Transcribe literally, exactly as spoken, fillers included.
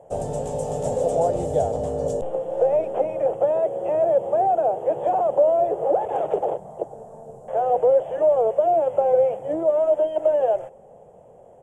One you got. The eighteen is back at Atlanta. Good job, boys. Kyle Busch, you are the man, baby. You are the man.